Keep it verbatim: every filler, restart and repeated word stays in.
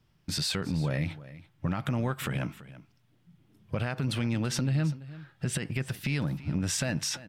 is a certain way, we're not going to work for him. What happens when you listen to him is that you get the feeling and the sense